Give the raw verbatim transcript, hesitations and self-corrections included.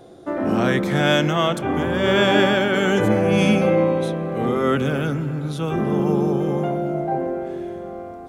I cannot bear these burdens alone.